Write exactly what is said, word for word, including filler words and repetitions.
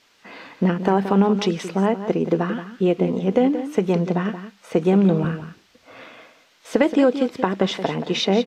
Na telefónnom čísle tri dva jeden jeden sedem dva sedem nula. Svätý otec pápež František